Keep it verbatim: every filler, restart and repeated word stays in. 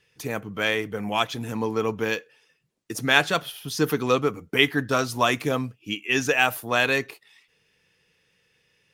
Tampa Bay. Been watching him a little bit. It's matchup specific a little bit, but Baker does like him. He is athletic.